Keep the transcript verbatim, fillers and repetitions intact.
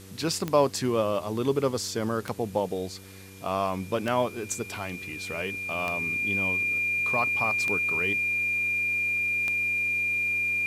just about to a, a little bit of a simmer, a couple bubbles, um, but now it's the timepiece, right? Um, you know, crock pots work great.